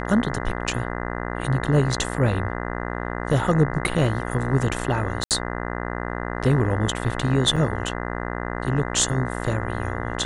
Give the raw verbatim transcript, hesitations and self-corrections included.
Under the picture, in a glazed frame, there hung a bouquet of withered flowers. They were almost fifty years old. They looked so very old.